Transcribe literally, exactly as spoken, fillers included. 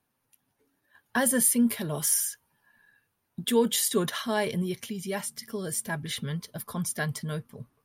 As a synkelos, George stood high in the ecclesiastical establishment of Constantinople.